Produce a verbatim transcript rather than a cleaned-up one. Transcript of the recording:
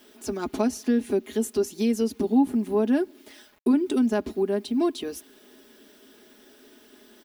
zum Apostel für Christus Jesus berufen wurde, und unser Bruder Timotheus.